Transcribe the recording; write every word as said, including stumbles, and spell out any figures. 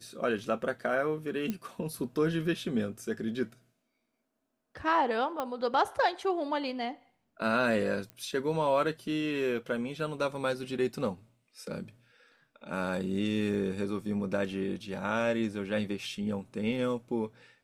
Olha, de lá pra cá eu virei consultor de investimentos, você acredita? Caramba, mudou bastante o rumo ali, né? Ah, é. Chegou uma hora que pra mim já não dava mais o direito, não, sabe? Aí resolvi mudar de, de ares, eu já investi há um tempo,